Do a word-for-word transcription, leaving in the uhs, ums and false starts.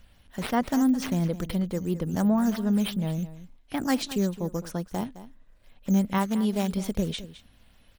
I sat down on the sand and pretended to read the Memoirs of a Missionary. Aunt likes cheerful books like that. In an agony of anticipation.